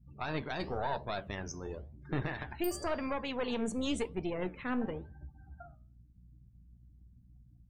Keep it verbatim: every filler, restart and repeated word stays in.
I think I think we're all probably fans of Leo. Who starred in Robbie Williams' music video, Candy?